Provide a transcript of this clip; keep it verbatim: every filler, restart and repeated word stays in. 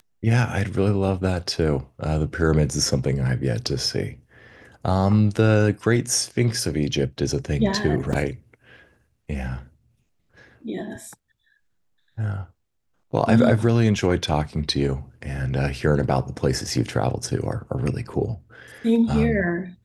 Yeah, I'd really love that too. Uh, the pyramids is something I've yet to see. Um, the Great Sphinx of Egypt is a thing too, Yes, right? Yeah. yes. Yeah. Well, I've I've Um, really enjoyed talking to you and uh, hearing about the places you've traveled to are, are really cool. Same Um, here.